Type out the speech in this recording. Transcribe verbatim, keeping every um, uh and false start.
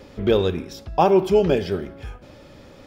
abilities, auto tool measuring,